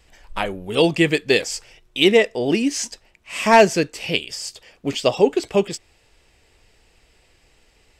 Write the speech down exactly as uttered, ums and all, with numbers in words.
I will give it this. It at least has a taste, which the Hocus Pocus